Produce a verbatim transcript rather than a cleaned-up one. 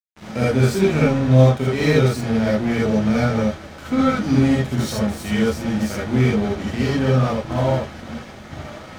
A decision not to aid us in an agreeable manner could lead to some seriously disagreeable behavior on our part.